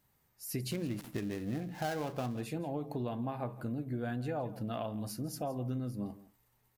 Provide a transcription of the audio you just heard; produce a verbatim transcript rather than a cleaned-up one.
Seçim listelerinin her vatandaşın oy kullanma hakkını güvence altına almasını sağladınız mı?